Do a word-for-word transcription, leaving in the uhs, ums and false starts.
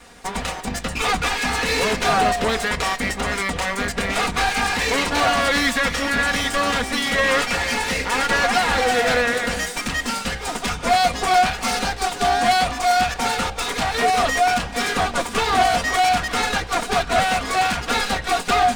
Puede, mami, puede, muévete. Como lo dice fulanito, así es. A la calle.